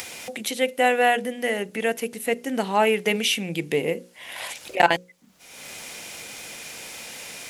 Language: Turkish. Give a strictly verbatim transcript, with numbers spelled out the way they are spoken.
içecekler verdin de bira teklif ettin de hayır demişim gibi. Yani